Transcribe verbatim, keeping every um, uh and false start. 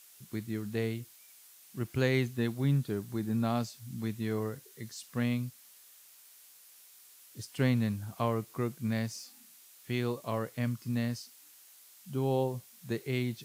with your day. Replace the winter within us with your spring, straighten our crookedness, fill our emptiness, dull the age